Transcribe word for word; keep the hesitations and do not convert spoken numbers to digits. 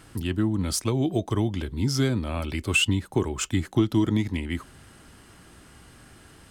je bil naslov okrogle mize na letošnjih Koroških kulturnih dnevih.